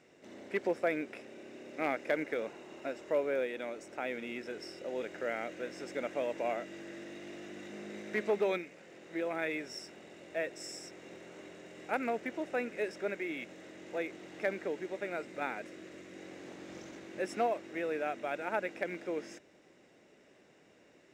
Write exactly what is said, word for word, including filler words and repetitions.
People think, oh, Kemco, that's probably, you know, it's Taiwanese, it's a load of crap, it's just going to fall apart. People don't realise it's, I don't know, people think it's going to be like Kemco, people think that's bad. It's not really that bad. I had a Kemco